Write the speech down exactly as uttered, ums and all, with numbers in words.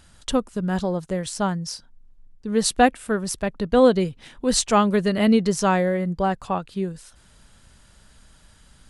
took the mettle of their sons. The respect for respectability was stronger than any desire in Black Hawk youth.